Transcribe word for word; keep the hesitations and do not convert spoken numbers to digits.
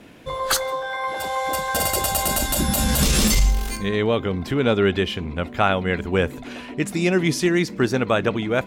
Hey, welcome to another edition of Kyle Meredith With. It's the interview series presented by W F